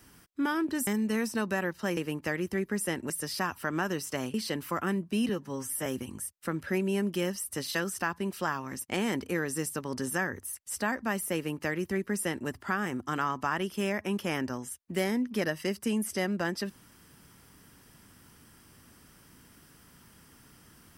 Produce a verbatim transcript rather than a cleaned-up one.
Mom does, and there's no better place. Saving thirty-three percent was to shop for Mother's Day for unbeatable savings. From premium gifts to show-stopping flowers and irresistible desserts. Start by saving thirty-three percent with Prime on all body care and candles. Then get a fifteen stem bunch of